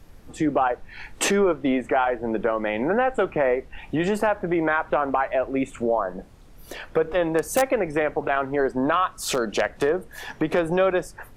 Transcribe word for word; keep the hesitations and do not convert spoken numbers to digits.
to by two of these guys in the domain, and that's okay. You just have to be mapped on by at least one. But then the second example down here is not surjective, because notice